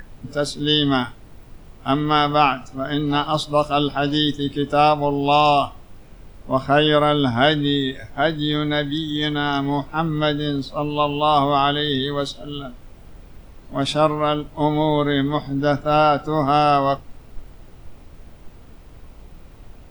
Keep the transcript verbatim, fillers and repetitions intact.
تسليما. أما بعد، فإن أصدق الحديث كتاب الله، وخير الهدي هدي نبينا محمد صلى الله عليه وسلم، وشر الأمور محدثاتها